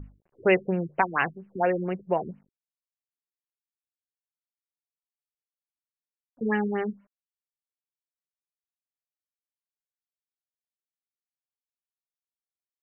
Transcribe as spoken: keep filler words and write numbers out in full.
Foi assim, fácil, sabe, muito bom. Uhum.